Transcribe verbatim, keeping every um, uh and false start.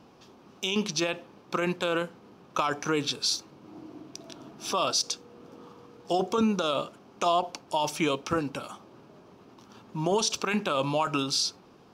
inkjet printer cartridges. First, open the top of your printer. Most printer models